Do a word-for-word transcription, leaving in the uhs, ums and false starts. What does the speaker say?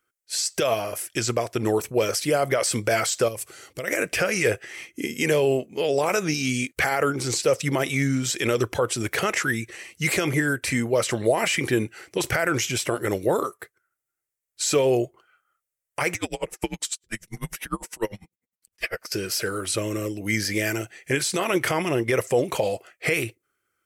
stuff is about the Northwest. Yeah, I've got some bass stuff, but I got to tell you, you know, a lot of the patterns and stuff you might use in other parts of the country, you come here to Western Washington, those patterns just aren't going to work. So I get a lot of folks, they've moved here from Texas, Arizona, Louisiana, and it's not uncommon to get a phone call. Hey,